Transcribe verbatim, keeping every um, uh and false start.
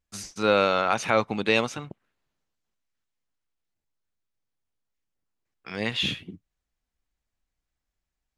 عايز آه، عايز حاجة كوميدية مثلا. ماشي.